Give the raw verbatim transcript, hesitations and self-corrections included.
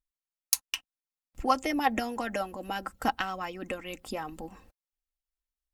Puothe madongo dongo mag kahawa yudore Kiambu.